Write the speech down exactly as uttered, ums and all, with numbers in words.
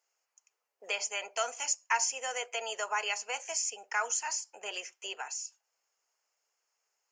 Desde entonces ha sido detenido varias veces sin causas delictivas.